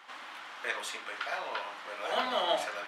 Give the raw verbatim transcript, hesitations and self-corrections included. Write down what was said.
Pero sin pecado, ¿verdad? ¿Cómo?